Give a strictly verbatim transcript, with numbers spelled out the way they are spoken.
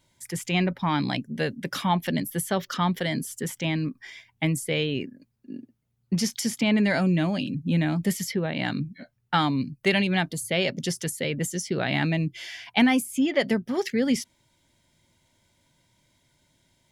to stand upon, like the the confidence, the self-confidence to stand and say, just to stand in their own knowing, you know, this is who I am. Yeah. Um, they don't even have to say it, but just to say, this is who I am. And, and I see that they're both really